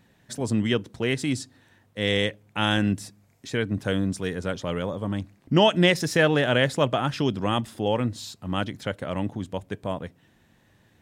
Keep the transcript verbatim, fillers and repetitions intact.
in weird places, uh, and Sheridan Townsley is actually a relative of mine. Not necessarily a wrestler, but I showed Rab Florence a magic trick at her uncle's birthday party.